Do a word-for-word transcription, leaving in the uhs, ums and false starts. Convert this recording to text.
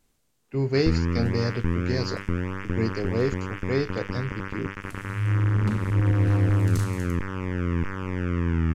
Two waves can be added together to create a wave for greater amplitude.